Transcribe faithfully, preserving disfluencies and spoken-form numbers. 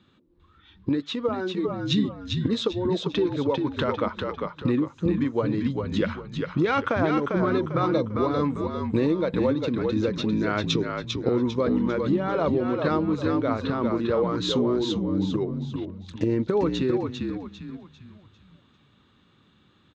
ne kibanga eggi lisobola okuteekebwa ku ttaka ne lifumbibwa ne lijja myaka yano okumala ebbanga ggwanvu naye nga tewali kimatiza kinnaakyo oluvannyuma byalaba omutambuze ng'atambulira wansi w'oluguudo empewo kyeri